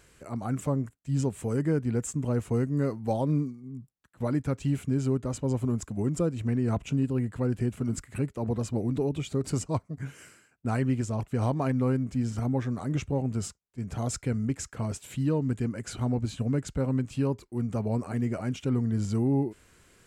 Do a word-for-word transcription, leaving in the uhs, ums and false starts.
am Anfang dieser Folge, die letzten drei Folgen, waren qualitativ nicht so das, was ihr von uns gewohnt seid. Ich meine, ihr habt schon niedrige Qualität von uns gekriegt, aber das war unterirdisch sozusagen. Nein, wie gesagt, wir haben einen neuen, dieses haben wir schon angesprochen, das, den Tascam Mixcast vier, mit dem Ex, haben wir ein bisschen rumexperimentiert und da waren einige Einstellungen nicht so